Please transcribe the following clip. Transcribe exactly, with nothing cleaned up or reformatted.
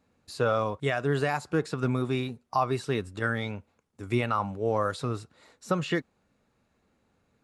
So yeah, there's aspects of the movie. Obviously, it's during the Vietnam War, so there's some shit